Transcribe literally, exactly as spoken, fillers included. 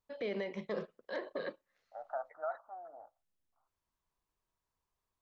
Pena, cara. É, cara, pior que